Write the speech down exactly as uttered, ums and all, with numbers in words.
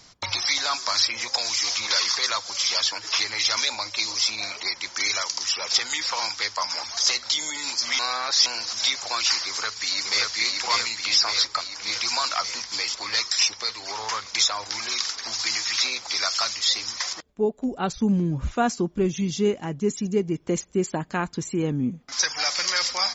Depuis l'an passé, comme aujourd'hui, là, il paye la cotisation. Je n'ai jamais manqué aussi de, de payer la bourse. C'est mille francs on paye par mois. C'est dix mille huit cent dix francs je devrais payer, mais payer trois mille deux cent cinquante. Je demande à toutes mes collègues super de Aurora de s'enrouler pour bénéficier de la carte de C M U. Poku Assoumou, face aux préjugés, a décidé de tester sa carte C M U. C'est pour la première fois.